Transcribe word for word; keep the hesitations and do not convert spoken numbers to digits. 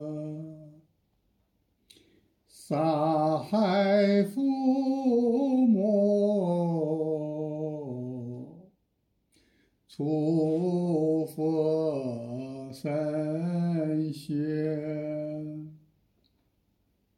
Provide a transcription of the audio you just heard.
萨海父母出佛身血。